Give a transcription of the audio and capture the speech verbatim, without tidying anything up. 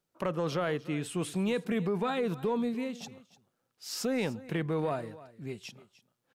продолжает Иисус, не пребывает в доме вечно. Сын пребывает вечно.